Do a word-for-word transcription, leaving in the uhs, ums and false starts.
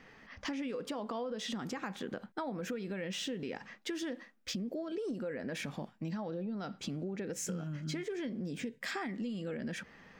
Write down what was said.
它是有较高的市场价值的。那我们说一个人势力啊，就是评估另一个人的时候，你看我就用了评估这个词了、嗯、其实就是你去看另一个人的时候，